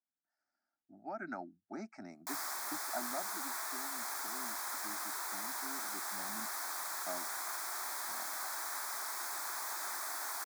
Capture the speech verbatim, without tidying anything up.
What an awakening. This, this, I love that you're sharing these stories because there's this anchor, this moment of uh,